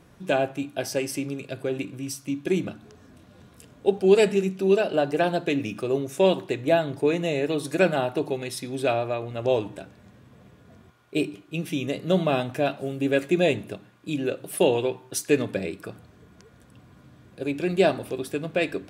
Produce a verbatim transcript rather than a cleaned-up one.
dati assai simili a quelli visti prima. Oppure addirittura la grana pellicola, un forte bianco e nero sgranato come si usava una volta. E infine non manca un divertimento, il foro stenopeico. Riprendiamo foro stenopeico,